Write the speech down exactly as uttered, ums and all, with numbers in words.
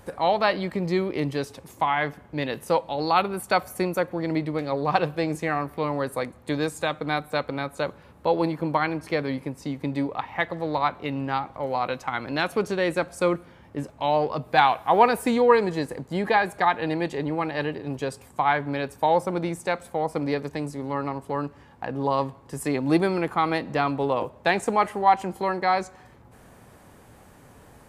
All that you can do in just five minutes. So a lot of this stuff seems like we're gonna be doing a lot of things here on Fluent where it's like, do this step and that step and that step. But when you combine them together, you can see you can do a heck of a lot in not a lot of time. And that's what today's episode is all about. I wanna see your images. If you guys got an image and you wanna edit it in just five minutes, follow some of these steps, follow some of the other things you learned on Fluent. I'd love to see them. Leave them in a comment down below. Thanks so much for watching Fluent, guys.